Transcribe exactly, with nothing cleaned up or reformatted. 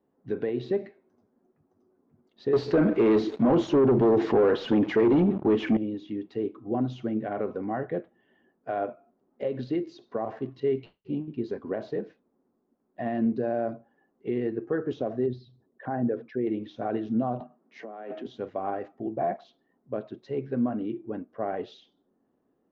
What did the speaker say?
The basic system is most suitable for swing trading, which means you take one swing out of the market. Uh, exits, profit taking is aggressive. And uh, it, the purpose of this kind of trading style is not try to survive pullbacks, but to take the money when price